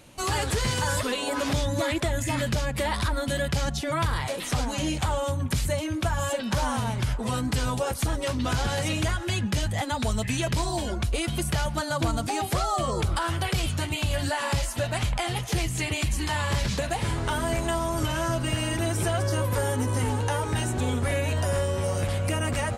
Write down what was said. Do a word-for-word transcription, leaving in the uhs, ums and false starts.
Sway in the moonlight, dance in the dark. I know that I caught your eye. Are we on the same vibe? Wonder what's on your mind. See, I make good and I wanna be a bull. If it's out, well, I wanna be a fool. Underneath the neon lights, baby, electricity tonight, baby. I know love, it is such a funny thing. A mystery, oh, gotta get